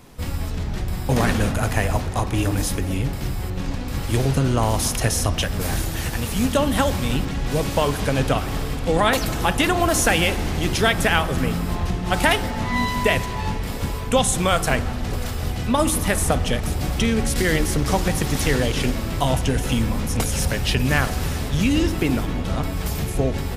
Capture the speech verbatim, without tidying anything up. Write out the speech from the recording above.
Alright, look, okay, I'll, I'll be honest with you. You're the last test subject left. And if you don't help me, we're both gonna die. Alright? I didn't want to say it, you dragged it out of me. Okay? Dead. Dos muerte. Most test subjects do experience some cognitive deterioration after a few months in suspension. Now, you've been under for